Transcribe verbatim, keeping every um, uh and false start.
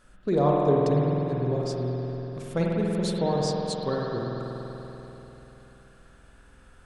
Flee out of their dim and blossom, a faintly phosphorescent square group.